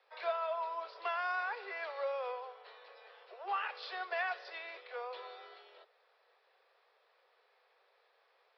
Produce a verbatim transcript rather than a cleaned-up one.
Goes my hero, watch him as he goes.